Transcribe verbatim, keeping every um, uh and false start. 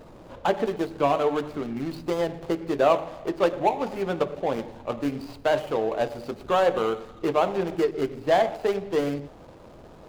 I could have just gone over to a newsstand, picked it up. It's like, what was even the point of being special as a subscriber if I'm going to get exact same thing